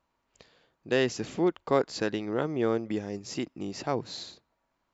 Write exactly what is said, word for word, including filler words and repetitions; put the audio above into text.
There IS A Food Court Selling Ramyeon behind Sydney's House